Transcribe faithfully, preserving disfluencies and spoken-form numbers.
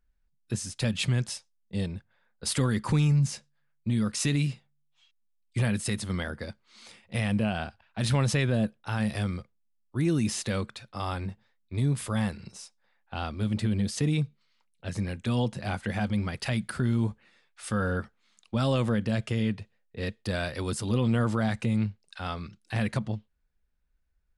This is Ted Schmitz in Astoria, Queens, New York City, United States of America. And uh, I just want to say that I am really stoked on new friends. Uh, moving to a new city as an adult after having my tight crew for well over a decade. It uh, it was a little nerve-wracking. Um, I had a couple